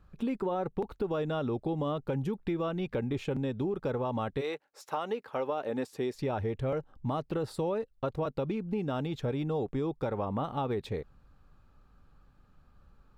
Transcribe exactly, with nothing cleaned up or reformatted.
કેટલીકવાર પુખ્ત વયના લોકોમાં કંજુક્ટિવાની કન્ડિશનને દૂર કરવા માટે સ્થાનિક હળવા એનેસ્થેસિયા હેઠળ માત્ર સોય અથવા તબીબની નાની છરીનો ઉપયોગ કરવામાં આવે છે.